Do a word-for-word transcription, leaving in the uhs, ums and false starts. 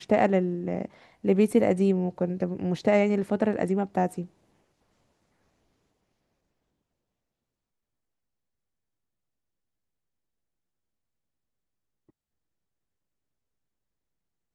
مشتاقة لل... لبيتي القديم، وكنت مشتاقة يعني للفترة القديمة بتاعتي.